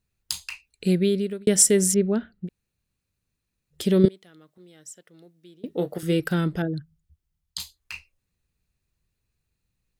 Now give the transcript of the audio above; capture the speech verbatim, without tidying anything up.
Ebiyiriro bya Ssezzibwa kilomita amakumi asatu mu bbiri okuva e Kampala.